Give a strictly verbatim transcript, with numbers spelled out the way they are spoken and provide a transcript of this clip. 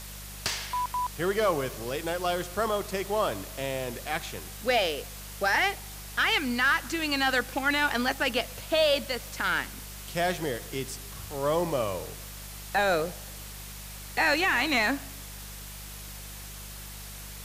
Here we go with Late Night Liars promo, take one, and action. Wait, what? I am not doing another porno unless I get paid this time. Cashmere, it's promo. Oh. Oh, yeah, I know.